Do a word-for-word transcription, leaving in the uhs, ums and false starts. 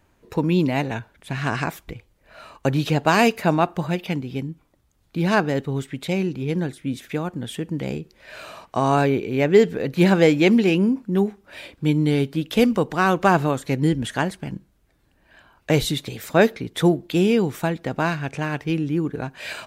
på min alder, så har haft det. Og de kan bare ikke komme op på højkant igen. De har været på hospitalet i henholdsvis fjorten og sytten dage. Og jeg ved, at de har været hjemme længe nu, men de kæmper bravet bare for at skal ned med skraldespanden. Og jeg synes, det er frygteligt. To gæve folk, der bare har klaret hele livet. Ikke?